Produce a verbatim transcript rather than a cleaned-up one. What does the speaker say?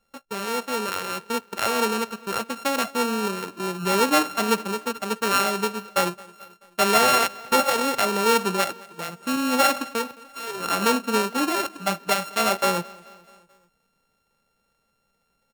يعني مثلًا ما عرّفنيش في الأول إن أنا كنت موقّفة الشغل عشان متجوّزة مخلّفة، لسه مخلّفة معايا baby boy فاللي هو هو دي الأولوية دلوقتي، يعني في وقت فراغ مع مامتي موجودة بس باشتغل آه.